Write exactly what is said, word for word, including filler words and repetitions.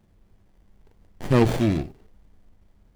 客户